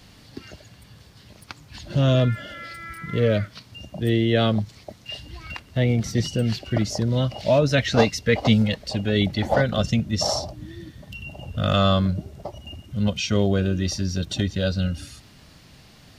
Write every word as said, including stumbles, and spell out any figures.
Um, yeah, the um, hanging system's pretty similar. I was actually expecting it to be different. I think this, um, I'm not sure whether this is a two thousand